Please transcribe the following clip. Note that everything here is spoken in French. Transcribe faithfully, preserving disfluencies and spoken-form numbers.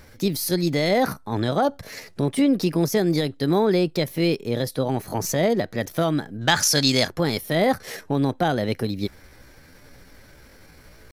solidaires en Europe, dont une qui concerne directement les cafés et restaurants français, la plateforme bar solidaire point f r. On en parle avec Olivier.